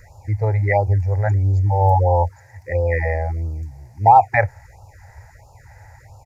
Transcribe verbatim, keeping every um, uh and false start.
l'editoria, del giornalismo, ehm, ma per